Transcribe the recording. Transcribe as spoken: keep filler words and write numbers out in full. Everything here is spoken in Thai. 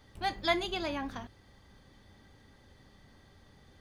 แล้วนี่กินอะไรยังคะ